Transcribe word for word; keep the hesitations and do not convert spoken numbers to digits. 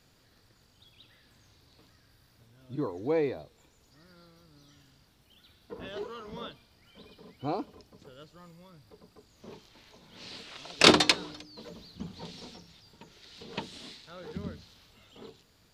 You are way up. Hey, that's run one. Huh? So that's run one. How was yours?